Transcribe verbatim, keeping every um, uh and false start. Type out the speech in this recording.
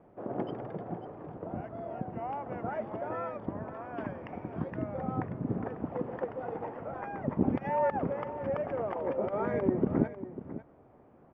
Excellent job, everybody. Nice job. All right. Nice job. Let's give everybody a clap. See you in San Diego. All right.